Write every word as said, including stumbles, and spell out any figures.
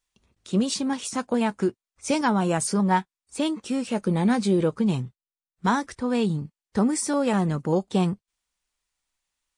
君島久子役、瀬川康夫が、せんきゅうひゃくななじゅうろくねん。マーク・トウェイン、トム・ソーヤーの冒険。